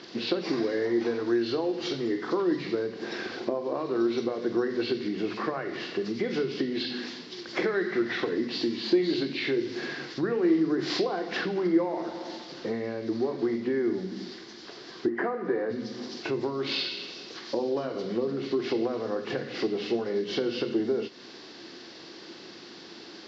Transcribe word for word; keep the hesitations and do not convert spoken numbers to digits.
in such a way that it results in the encouragement of others about the greatness of Jesus Christ. And he gives us these character traits, these things that should really reflect who we are and what we do. We come then to verse eleven. Notice verse eleven, our text for this morning. It says simply this: